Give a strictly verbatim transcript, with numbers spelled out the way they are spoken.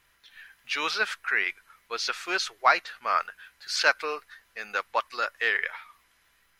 Joseph Craig was the first white man to settle in the Butler area.